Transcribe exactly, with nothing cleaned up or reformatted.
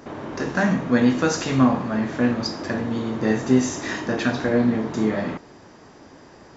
That time when it first came out, my friend was telling me there's this the transparent milk tea right